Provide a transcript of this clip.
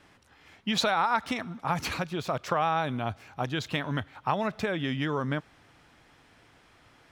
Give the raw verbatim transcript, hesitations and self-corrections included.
You say, I can't, I, I just, I try and I, I just can't remember. I want to tell you, you remember.